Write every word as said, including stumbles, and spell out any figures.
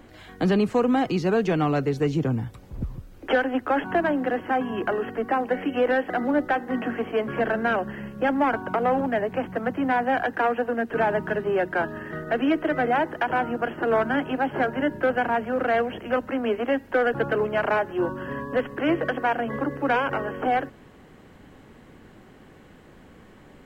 Ens en informa Isabel Joanola des de Girona. Jordi Costa va ingressar ahir a l'Hospital de Figueres amb un atac d'insuficiència renal i ha mort a la una d'aquesta matinada a causa d'una aturada cardíaca. Havia treballat a Ràdio Barcelona i va ser el director de Ràdio Reus i el primer director de Catalunya Ràdio. Després es va reincorporar a la SER